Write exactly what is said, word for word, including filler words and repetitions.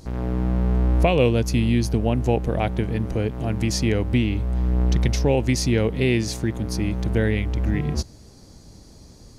Follow lets you use the one volt per octave input on V C O B to control V C O A's frequency to varying degrees.